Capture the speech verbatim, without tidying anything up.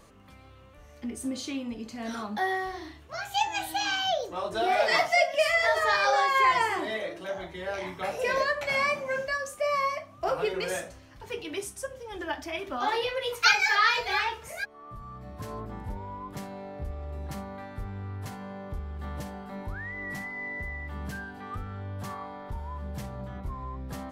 And it's a machine that you turn on. Uh, washing machine! Well done! Yeah, that's a girl! That's what I was trying to say. Clever girl, you got it. Come on then, run downstairs. Oh, oh you missed. I think you missed something under that table. Oh, you need to get five eggs.